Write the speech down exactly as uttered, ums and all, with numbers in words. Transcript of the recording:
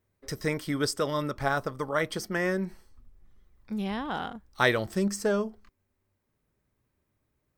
to think he was still on the path of the righteous man. Yeah. I don't think so.